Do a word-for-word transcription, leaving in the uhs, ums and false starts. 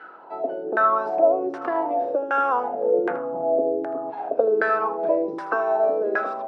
Now it's lost and you found a little piece that I left